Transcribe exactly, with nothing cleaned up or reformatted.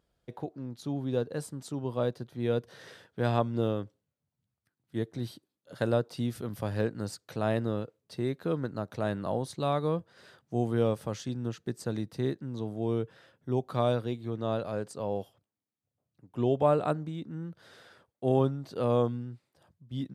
Wir gucken zu, wie das Essen zubereitet wird. Wir haben eine wirklich relativ im Verhältnis kleine Theke mit einer kleinen Auslage, wo wir verschiedene Spezialitäten sowohl lokal, regional als auch global anbieten und ähm, bieten